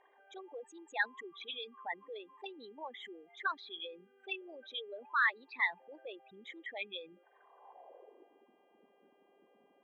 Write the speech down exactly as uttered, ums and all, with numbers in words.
中国金奖主持人团队非你莫属，创始人非物质文化遗产湖北评书传人。